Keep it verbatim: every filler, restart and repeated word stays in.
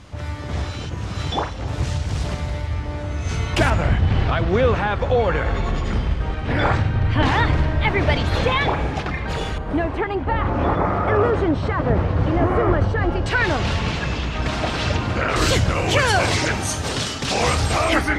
Gather! I will have order! Huh? Everybody stand! No turning back! Illusion shattered! Inazuma shines eternal! There is no resistance for a thousand